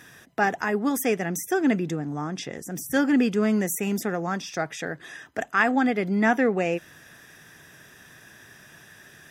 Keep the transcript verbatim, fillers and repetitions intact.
But I will say that I'm still going to be doing launches. I'm still going to be doing the same sort of launch structure, but I wanted another way